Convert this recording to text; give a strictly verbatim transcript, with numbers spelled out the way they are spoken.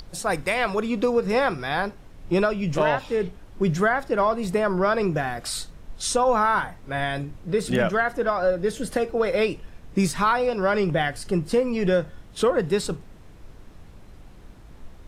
It's like, damn, what do you do with him, man? You know, you drafted, oh. we drafted all these damn running backs so high, man. This yep. we drafted, all, uh, this was takeaway eight. These high-end running backs continue to sort of disappoint.